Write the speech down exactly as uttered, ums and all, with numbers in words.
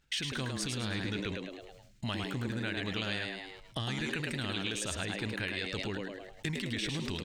Councillor ആയിരുന്നിട്ടും മയക്കുമരുന്നിന് അടിമകളായ ആയിരക്കണക്കിന് ആളുകളെ സഹായിക്കാൻ കഴിയാത്തപ്പോൾ എനിക്ക് വിഷമം തോന്നി.